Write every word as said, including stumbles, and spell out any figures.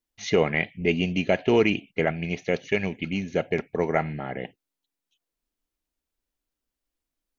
degli indicatori che l'amministrazione utilizza per programmare.